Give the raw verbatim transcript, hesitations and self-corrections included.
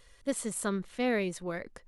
This is some fairy's work.